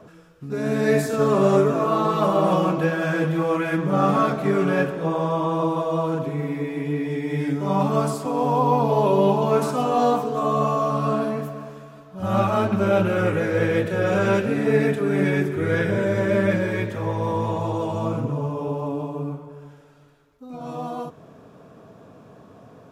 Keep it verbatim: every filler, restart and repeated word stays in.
They surrounded your immaculate body, the source of life, and venerated it with great honor.